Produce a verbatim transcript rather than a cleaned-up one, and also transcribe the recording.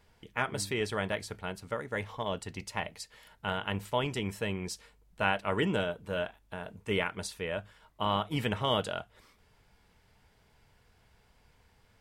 Atmospheres mm. around exoplanets are very, very hard to detect, uh, and finding things that are in the the uh, the atmosphere are even harder.